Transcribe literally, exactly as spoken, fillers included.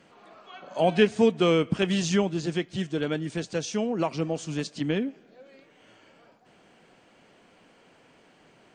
En défaut de prévision des effectifs de la manifestation, largement sous-estimés,